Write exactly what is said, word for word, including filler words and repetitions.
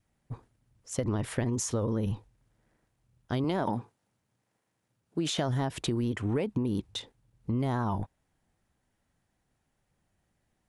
said my friend slowly. I know. We shall have to eat red meat now.